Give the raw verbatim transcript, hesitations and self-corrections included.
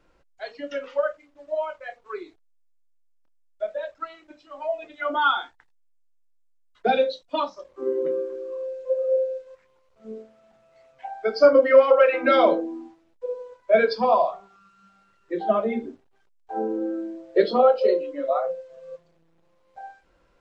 as you've been working toward that dream, that that dream that you're holding in your mind, that it's possible, that some of you already know that it's hard. It's not easy. It's hard changing your life.